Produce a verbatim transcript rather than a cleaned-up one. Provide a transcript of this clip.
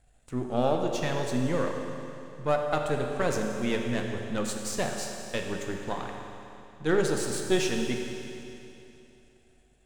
through all the channels in Europe, but up to the present we have met with no success, Edwards replied. There is a suspicion be